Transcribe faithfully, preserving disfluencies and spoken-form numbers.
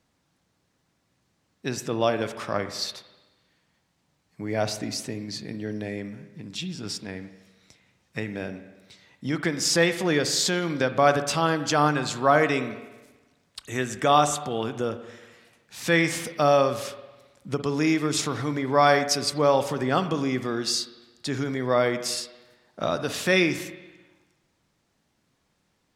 is the light of Christ. We ask these things in your name, in Jesus' name. Amen. You can safely assume that by the time John is writing his gospel, the faith of the believers for whom he writes, as well for the unbelievers to whom he writes, uh, the faith